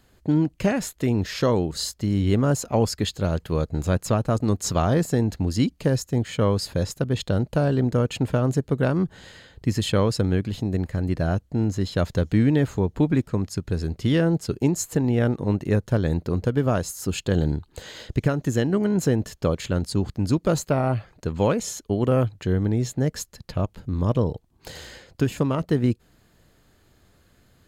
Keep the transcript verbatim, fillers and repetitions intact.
Casting-Shows, die jemals ausgestrahlt wurden. Seit zweitausendzwei sind Musik-Casting-Shows fester Bestandteil im deutschen Fernsehprogramm. Diese Shows ermöglichen den Kandidaten, sich auf der Bühne vor Publikum zu präsentieren, zu inszenieren und ihr Talent unter Beweis zu stellen. Bekannte Sendungen sind Deutschland sucht den Superstar, The Voice oder Germany's Next Top Model. Durch Formate wie